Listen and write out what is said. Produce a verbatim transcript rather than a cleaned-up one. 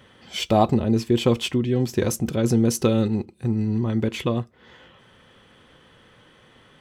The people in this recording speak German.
Starten eines Wirtschaftsstudiums, die ersten drei Semester in, in meinem Bachelor.